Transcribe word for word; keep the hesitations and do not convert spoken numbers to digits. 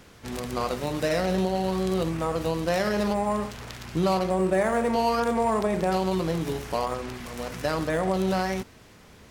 I'm not going there anymore, I'm not going there anymore. I'm not going there anymore, anymore, way down on the Mingle farm. I went down there one night.